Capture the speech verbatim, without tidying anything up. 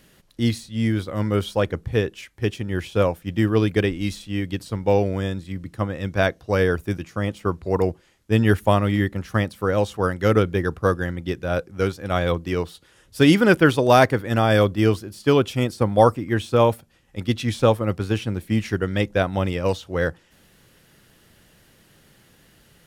E C U is almost like a pitch, pitching yourself. You do really good at E C U, get some bowl wins, you become an impact player through the transfer portal. Then your final year, you can transfer elsewhere and go to a bigger program and get that those N I L deals. So even if there's a lack of N I L deals, it's still a chance to market yourself and get yourself in a position in the future to make that money elsewhere.